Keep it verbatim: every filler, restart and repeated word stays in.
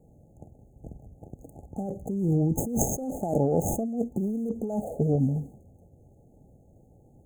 А ты учишься хорошему или плохому?